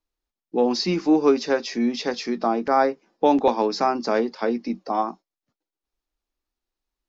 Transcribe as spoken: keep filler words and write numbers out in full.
黃師傅去赤柱赤柱大街幫個後生仔睇跌打